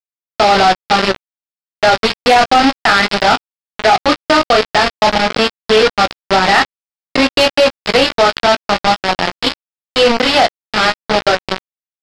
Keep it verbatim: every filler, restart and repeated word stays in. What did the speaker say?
तल झर्यो र विज्ञापन तानेर र उच्च पैसा कमाउने खेलहरूद्वारा क्रिकेटले धेरै वर्षसम्मका लागि केन्द्रीय स्थान ओगट्यो।